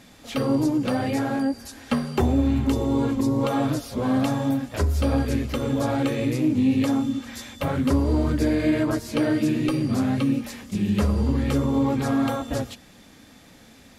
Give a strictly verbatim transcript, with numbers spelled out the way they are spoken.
Chodayat Om Bhurvuvasvaha Tatsavitruvareniyam Bhargo Devasya Dhimani Dhiyo Yo Na Prachodayat.